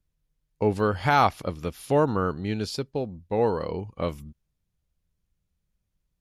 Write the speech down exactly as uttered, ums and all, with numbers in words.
Over half of the former municipal borough of